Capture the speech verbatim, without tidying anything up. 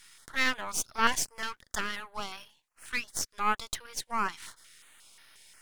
Crandall's last note died away. Fritz nodded to his wife.